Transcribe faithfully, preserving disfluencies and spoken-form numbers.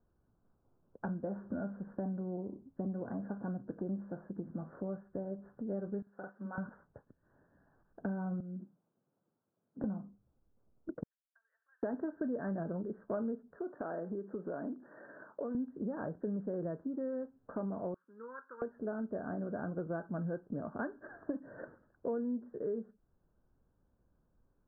am besten ist es, wenn du, wenn du einfach damit beginnst, dass du dich mal vorstellst, wer du bist, was du machst. Ähm, genau. Danke für die Einladung. Ich freue mich total, hier zu sein. Und ja, ich bin Michaela Tiede, komme aus Norddeutschland. Der eine oder andere sagt, man hört es mir auch an. Und ich